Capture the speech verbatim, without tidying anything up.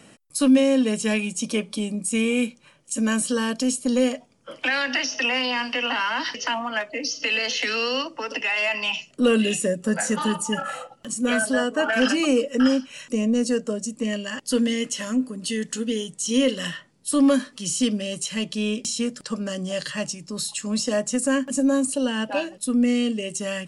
Sumele chikep kinti, Sanansla testile. No, testile yantila, Samula testile shoe, put Gayani. Lolise, Tochi Tochi. Sanansla Tari, any Tenejo Tojitella, Sume Chang Kunju Trubi Jila. Suma Kishime Chagi, Shit Tomnanya Haji dos Chunsia Chesa, Sanansla, Sume Leja